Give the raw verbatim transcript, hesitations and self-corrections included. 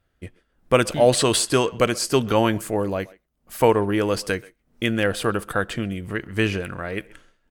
but it's also still, but it's still going for like photorealistic in their sort of cartoony v- vision, right?